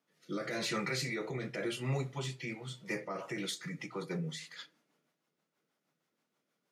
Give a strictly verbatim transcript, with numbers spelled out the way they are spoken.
La canción recibió comentarios muy positivos de parte de los críticos de música.